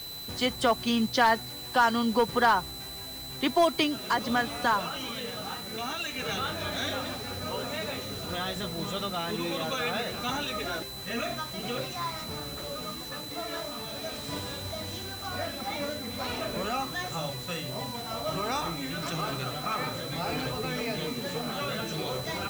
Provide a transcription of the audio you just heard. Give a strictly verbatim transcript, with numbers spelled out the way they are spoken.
चित चौकी इंचार्ज कानून गोपुरा। रिपोर्टिंग अजमल शाह। ऐसे पूछो तो कहाँ लिए जाता है? कहाँ लेके जाते हैं?